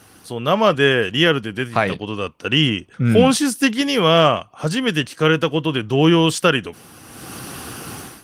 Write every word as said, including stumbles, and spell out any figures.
そう生でリアルで出てきたことだったり、はいうん、本質的には初めて聞かれたことで動揺したりとか